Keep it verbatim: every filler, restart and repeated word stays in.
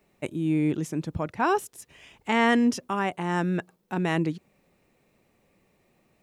you listen to podcasts. And I am Amanda